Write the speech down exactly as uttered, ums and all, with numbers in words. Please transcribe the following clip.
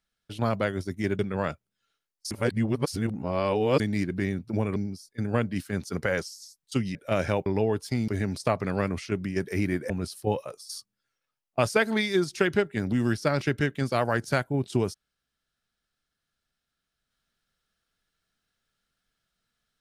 linebackers to get it in the run. So if I do with us, uh, well, they need to be one of them in the run defense in the past two years. Uh, help the lower team for him stopping the run should be an aided illness for us. Uh, secondly is Trey Pipkins. We re-signed Trey Pipkins, our right tackle, to us.